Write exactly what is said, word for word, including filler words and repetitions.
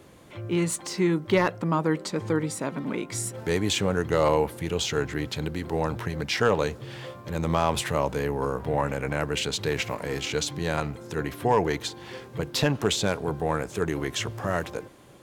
is to get the mother to thirty-seven weeks. Babies who undergo fetal surgery tend to be born prematurely, and in the mom's trial they were born at an average gestational age just beyond thirty-four weeks, but ten percent were born at thirty weeks or prior to that.